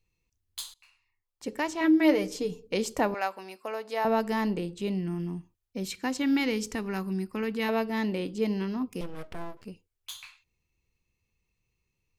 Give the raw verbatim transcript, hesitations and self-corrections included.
Kika kya mmere ki ekitabula ku mikolo gy'Abaganda egy'ennono? Ekika ky'emmere ekitabula ku mikolo gy'Abaganda egy'ennono ge matooke.